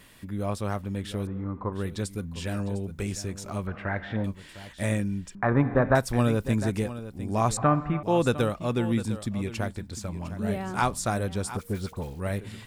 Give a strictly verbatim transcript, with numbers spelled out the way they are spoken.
You also have to make sure that you incorporate just the general basics of attraction. And I think that that's one of the things that get lost on people, that there are other reasons to be attracted to someone, right? Yeah. Outside of just the physical, right?